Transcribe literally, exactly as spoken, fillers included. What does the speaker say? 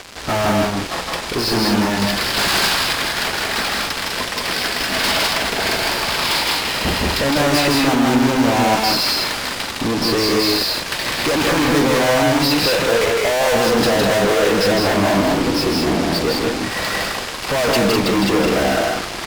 Um, zoom in there. And nice and moving lots. You can see getting pretty big arms, but all of them tied by legs and my mom. You can see some getting far too deep into that.